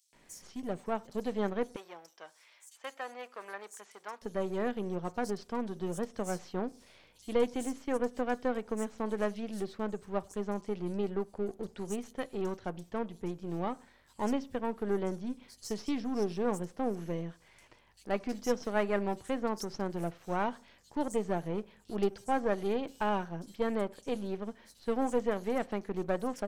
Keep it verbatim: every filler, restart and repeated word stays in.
Si la foire redeviendrait payante. Cette année, comme l'année précédente d'ailleurs, il n'y aura pas de stand de restauration. Il a été laissé aux restaurateurs et commerçants de la ville le soin de pouvoir présenter les mets locaux aux touristes et autres habitants du Pays d'Innois, en espérant que le lundi, ceux-ci jouent le jeu en restant ouverts. La culture sera également présente au sein de la foire, cour des arrêts, où les trois allées, art, bien-être et livres, seront réservés afin que les badauds fassent